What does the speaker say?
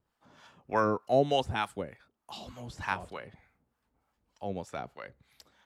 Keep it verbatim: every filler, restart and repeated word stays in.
We're almost halfway. Almost halfway. Almost halfway.